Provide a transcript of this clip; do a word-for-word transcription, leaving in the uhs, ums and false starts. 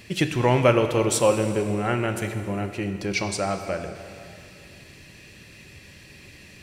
که تورام و لاتارو سالم بمونن، من فکر میکنم که اینتر شانس اوله.